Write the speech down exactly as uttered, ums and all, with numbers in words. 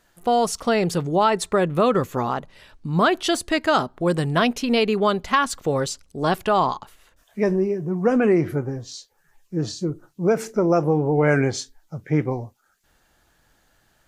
False claims of widespread voter fraud might just pick up where the nineteen eighty-one task force left off. Again, the, the remedy for this is to lift the level of awareness of people.